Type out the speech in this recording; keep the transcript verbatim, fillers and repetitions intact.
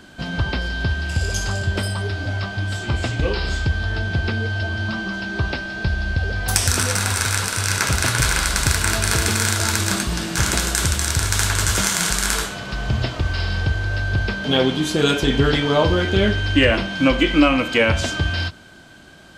See, see goes. Now, would you say that's a dirty weld right there? Yeah, no, getting not enough gas.